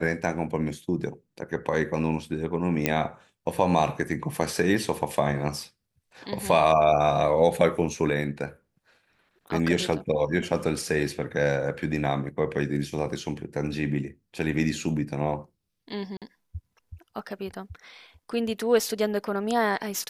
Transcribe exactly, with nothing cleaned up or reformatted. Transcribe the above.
rende anche un po' il mio studio, perché poi quando uno studia economia o fa marketing, o fa sales, o fa finance, o Mhm. fa, o fa il consulente. Ho Quindi io capito. scelto, io scelto il sales perché è più dinamico e poi i risultati sono più tangibili, cioè li vedi subito, no? Mhm. Ho capito. Quindi tu, studiando economia, hai studiato